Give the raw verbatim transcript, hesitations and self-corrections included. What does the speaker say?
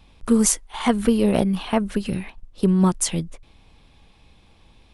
grows heavier and heavier, he muttered.